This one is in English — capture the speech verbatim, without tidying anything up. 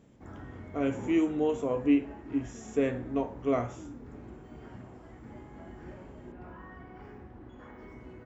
I feel most of it is sand not glass